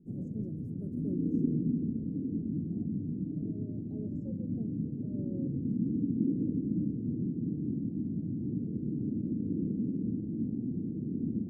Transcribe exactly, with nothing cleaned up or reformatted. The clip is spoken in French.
Franchement, j'arrive pas trop à imaginer. Euh, alors, ça dépend. Euh...